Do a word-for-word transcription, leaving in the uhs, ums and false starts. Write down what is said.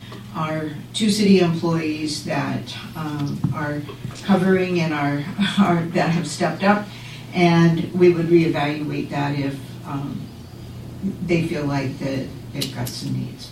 our two city employees that um, are covering and are, are that have stepped up, and we would reevaluate that if um, they feel like that they've got some needs.